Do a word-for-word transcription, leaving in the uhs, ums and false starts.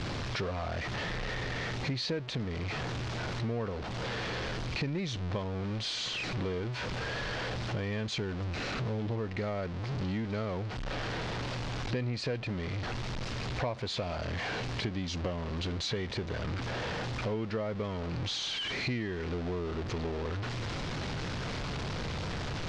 dry. He said to me, "Mortal, can these bones live?" I answered, "O Lord God, you know." Then he said to me, "Prophesy to these bones and say to them, O dry bones, hear the word of the Lord."